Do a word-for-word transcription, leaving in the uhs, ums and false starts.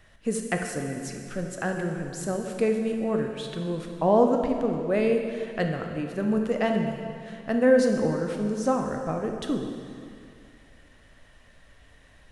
His Excellency Prince Andrew himself gave me orders to move all the people away and not leave them with the enemy, and there is an order from the Tsar about it too.